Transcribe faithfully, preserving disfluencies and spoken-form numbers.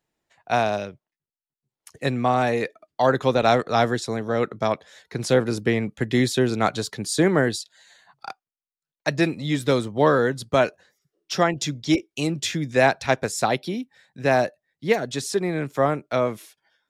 uh, in my article that I, I recently wrote about conservatives being producers and not just consumers, I, I didn't use those words, but trying to get into that type of psyche that, yeah, just sitting in front of